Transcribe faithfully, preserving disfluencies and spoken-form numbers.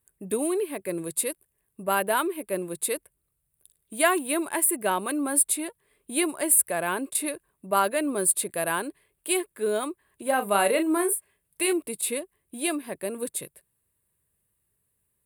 ڈوٗنۍ ہٮ۪کان وٕچھِتھ بادام ہٮ۪کان وٕچھِتھ یا یِم اسہِ گامن منٛز چھِ یِم أسۍ کران چھِ باغن منٛز چھِ کران کینٛہہ کٲم یا وارٮ۪ن منٛز تِم تہِ چھِ یِم ہٮ۪کان وٕچھِتھ۔